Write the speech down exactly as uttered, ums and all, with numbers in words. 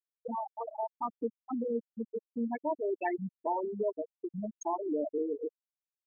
Ho ho fatto magari un foglio perché il mio foglio è